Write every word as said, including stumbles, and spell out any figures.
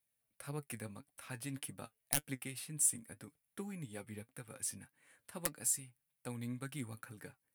ꯊꯕꯛꯀꯤꯗꯃꯛ ꯊꯥꯖꯤꯟꯈꯤꯕ ꯑꯦꯄ꯭ꯂꯤꯀꯦꯁꯟꯁꯤꯡ ꯑꯗꯨ ꯇꯣꯏꯅ ꯌꯥꯕꯤꯔꯛꯇꯕ ꯑꯁꯤꯅ ꯊꯕꯛ ꯑꯁꯤ ꯇꯧꯅꯤꯡꯕꯒꯤ ꯋꯥꯈꯜꯒ